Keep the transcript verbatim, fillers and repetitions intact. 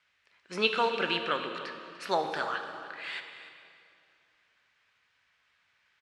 Vznikol prvý produkt, Slowtela.